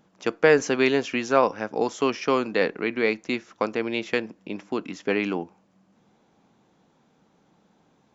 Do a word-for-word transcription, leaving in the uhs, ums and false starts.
Japan's surveillance result have also shown that radioactive contamination in food is very low